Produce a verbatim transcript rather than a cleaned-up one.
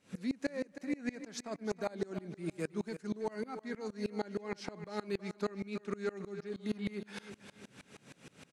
Vite tridhjetë e shtatë medalje olimpike, duke filluar nga Pirodhima, Luan Shabani, Viktor Mitru, Jorgo Xhelili,